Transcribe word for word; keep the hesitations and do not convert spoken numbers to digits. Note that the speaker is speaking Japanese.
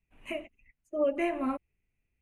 そうで、まあ、